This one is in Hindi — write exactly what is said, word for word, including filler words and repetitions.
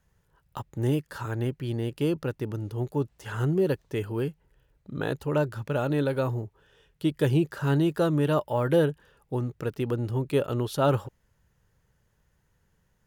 अपने खाने पीने के प्रतिबंधों को ध्यान में रखते हुए, मैं थोड़ा घबराने लगा हूँ कि कहीं खाने का मेरा ऑर्डर उन प्रतिबंधों के अनुसार हो।